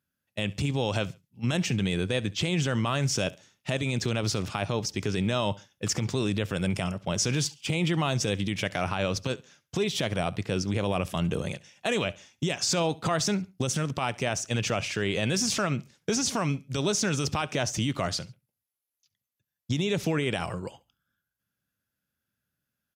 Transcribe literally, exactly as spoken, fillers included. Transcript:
And people have mentioned to me that they had to change their mindset heading into an episode of High Hopes because they know it's completely different than Counterpoint. So just change your mindset if you do check out High Hopes, but please check it out because we have a lot of fun doing it. Anyway, yeah. So Carson, listener of the podcast in the Trust Tree, and this is from this is from the listeners of this podcast to you, Carson. You need a forty-eight hour rule.